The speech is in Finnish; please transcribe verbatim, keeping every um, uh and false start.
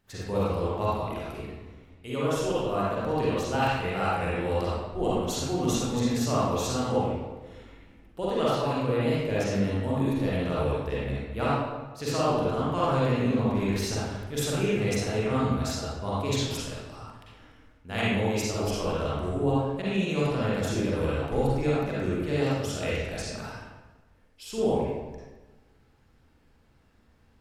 Se voivat olla vakamiakin. Ei ole suotavaa, että potilas lähtee lääkärin luota huonommassa kunnossa kuin sinne saavuissaan oli. Potilasvahinkojen ehkäiseminen on yhteinen tavoitteemme, ja se saavutetaan parhaiten ilmapiirissä, jossa virheistä ei rangaista, vaan keskustellaan. Näin omista uskalletaan puhua ja niihin johtaneita syitä voidaan pohtia ja pyrkiä jatkossa ehkäisemään. Suomi